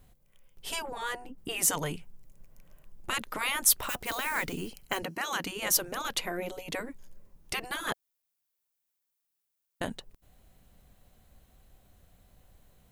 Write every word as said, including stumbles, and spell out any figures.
He won easily. But Grant's popularity and ability as a military leader did not.